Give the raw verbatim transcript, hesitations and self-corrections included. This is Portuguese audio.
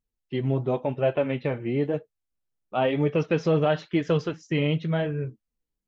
que mudou completamente a vida. Aí muitas pessoas acham que isso é o suficiente, mas